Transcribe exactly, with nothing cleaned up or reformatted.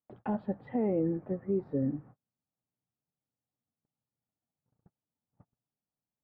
Ascertain the reason.